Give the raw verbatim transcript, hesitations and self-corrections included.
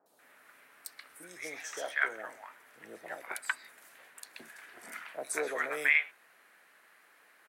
Ephesians chapter one in your Bibles. That's where the main